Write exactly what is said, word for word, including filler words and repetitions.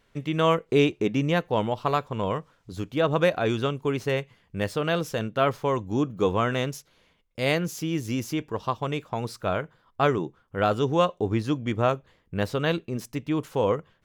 নাইনটিনৰ এই এদিনীয়া কৰ্মশালাখনৰ যুটীয়াভাৱে আয়োজন কৰিছে national centre for good governance NCGG, প্ৰশাসনিক সংস্কাৰ আৰু ৰাজহুৱা অভিযোগ বিভাগ, নেচনেল ইনষ্টিটিউট ফৰ